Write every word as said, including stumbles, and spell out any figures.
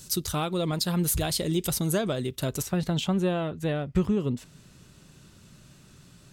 zu tragen oder manche haben das Gleiche erlebt, was man selber erlebt hat. Das fand ich dann schon sehr, sehr berührend.